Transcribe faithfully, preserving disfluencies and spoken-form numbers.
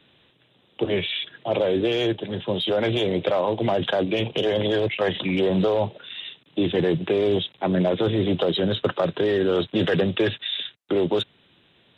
pues a raíz de, de mis funciones y de mi trabajo como alcalde he venido recibiendo diferentes amenazas y situaciones por parte de los diferentes grupos